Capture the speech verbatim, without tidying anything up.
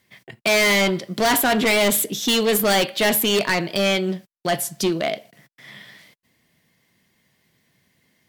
And bless Andreas, he was like, Jesse, I'm in. Let's do it.